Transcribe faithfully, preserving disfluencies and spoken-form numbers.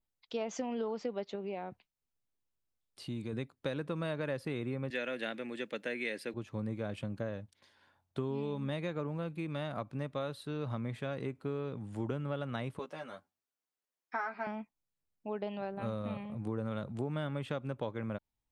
कैसे उन लोगों से बचोगे आप? ठीक है, देख पहले तो मैं अगर ऐसे एरिया में जा रहा हूँ जहाँ पे मुझे पता है कि ऐसा कुछ होने की आशंका है, तो हम्म। मैं क्या करूँगा कि मैं अपने पास हमेशा एक वुडन वाला नाइफ होता है ना, हाँ हाँ, वुडन वाला। हम्म। वुडन वाला वो मैं हमेशा अपने पॉकेट में रख